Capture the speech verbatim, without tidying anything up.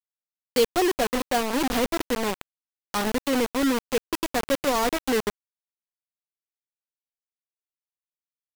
దెబ్బలు తగులుతామని భయపడుతున్నావు. అందుకే నువ్వు నీ శక్తికి తగ్గట్టు ఆడట్లేదు.